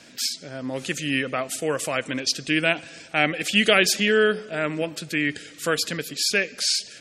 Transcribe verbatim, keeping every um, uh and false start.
Um, I'll give you about four or five minutes to do that. Um, if you guys here um, want to do First Timothy six,